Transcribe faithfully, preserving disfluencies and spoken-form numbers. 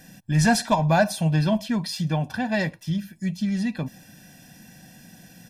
Les ascorbates sont des antioxydants très réactifs utilisés comme